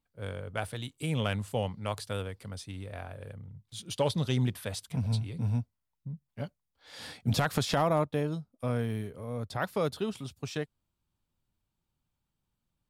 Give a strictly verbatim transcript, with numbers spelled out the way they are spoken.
øh, i hvert fald i en eller anden form, nok stadigvæk, kan man sige, er, øh, står sådan rimeligt fast, kan man mm-hmm, sige. Ikke? Mm-hmm. Mm. Ja. Jamen, tak for shout-out, David, og, og tak for et trivselsprojekt.